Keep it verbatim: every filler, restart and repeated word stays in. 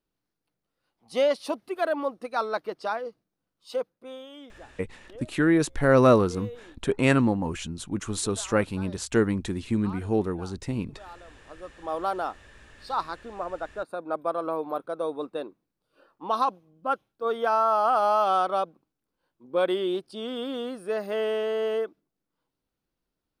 The curious parallelism to animal motions, which was so striking and disturbing to the human beholder, was attained.